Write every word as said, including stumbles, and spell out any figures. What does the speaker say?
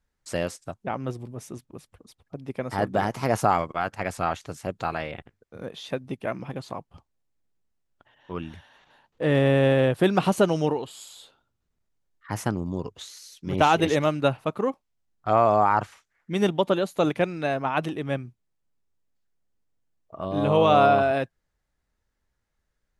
بس يا اسطى، يا عم اصبر بس، اصبر اصبر اصبر، هديك انا هات سؤال بقى، هات دلوقتي. حاجة صعبة بقى، هات حاجة صعبة عشان انت صعبت عليا يعني. مش هديك يا عم حاجة صعبة. قول لي. آه فيلم حسن ومرقص حسن ومرقص، بتاع ماشي عادل قشطة. امام ده، فاكره؟ اه اه عارف. مين البطل يا اسطى اللي كان مع عادل امام؟ اللي هو اه